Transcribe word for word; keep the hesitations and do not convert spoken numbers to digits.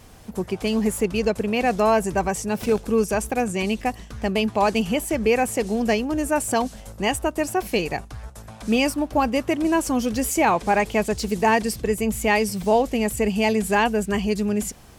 que tenham recebido a primeira dose da vacina Fiocruz AstraZeneca também podem receber a segunda imunização nesta terça-feira. Mesmo com a determinação judicial para que as atividades presenciais voltem a ser realizadas na rede municipal